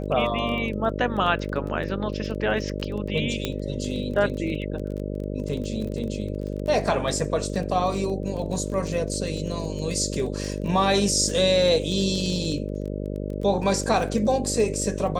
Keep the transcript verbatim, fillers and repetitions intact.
tá. e de matemática, mas eu não sei se eu tenho a skill de entendi, entendi, estatística. Entendi, entendi. É, cara, mas você pode tentar aí alguns projetos aí no, no skill. Mas, é, e... Pô, mas, cara, que bom que você, que você trabalha